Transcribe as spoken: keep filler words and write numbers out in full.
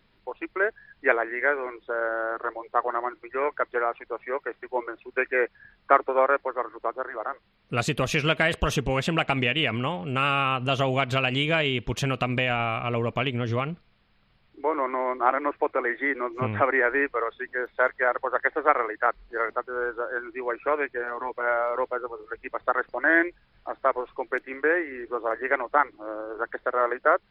possible i a la Lliga doncs, eh, remuntar quan abans millor, capgirar la situació, que estic convençut de que tard o d'hora doncs, els resultats arribaran. La situació és la que és, però si poguéssim la canviaríem, no? Anar desahogats a la Lliga i potser no també a, a l'Europa League, no, Joan? Bueno, no, ara no es pot elegir, no, no mm. sabria dir, però sí que és cert que ara, doncs, aquesta és la realitat. I la realitat és, ens diu això, de que Europa, Europa doncs, l'equip està responent, està doncs, competint bé i doncs, a la Lliga no tant. Eh, és aquesta realitat